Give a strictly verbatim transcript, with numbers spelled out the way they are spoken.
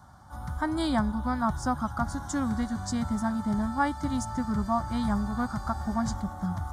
한일 양국은 앞서 각각 수출 우대 조치의 대상이 되는 화이트리스트 그룹업 A 양국을 각각 복원시켰다.